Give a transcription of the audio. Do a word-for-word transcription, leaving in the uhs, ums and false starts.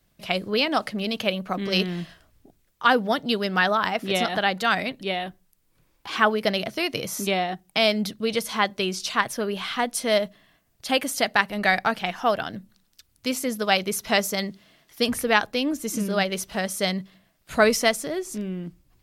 okay, we are not communicating properly. Mm. I want you in my life. Yeah. It's not that I don't. Yeah. How are we going to get through this? Yeah. And we just had these chats where we had to take a step back and go, okay, hold on. This is the way this person thinks about things. This is mm. the way this person processes. Mm.